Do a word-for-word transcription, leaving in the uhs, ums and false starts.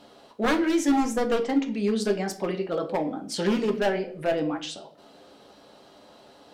One reason is that they tend to be used against political opponents, really very, very much so.